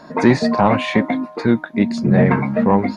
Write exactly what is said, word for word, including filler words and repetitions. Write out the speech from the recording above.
This township took its name from